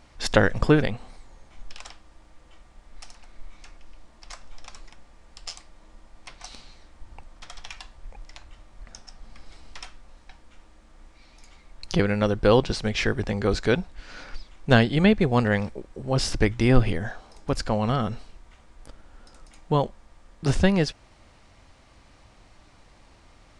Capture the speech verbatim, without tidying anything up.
start including. Give it another build just to make sure everything goes good. Now you may be wondering, what's the big deal here? What's going on? Well, the thing is,